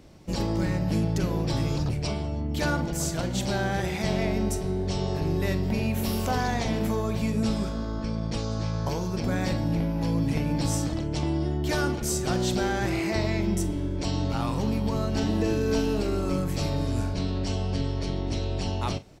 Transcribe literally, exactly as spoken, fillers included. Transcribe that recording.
When you darling, come touch my hand and let me find for you all the brand new mornings. Come touch my hand, I only wanna love.